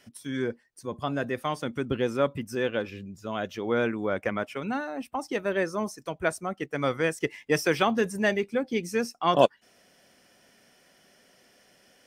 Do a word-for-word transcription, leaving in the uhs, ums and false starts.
Tu, tu vas prendre la défense un peu de Breza puis dire, disons, à Joel ou à Camacho, non, je pense qu'il avait raison, c'est ton placement qui était mauvais. Est-ce qu'il y a ce genre de dynamique-là qui existe entre... Oh.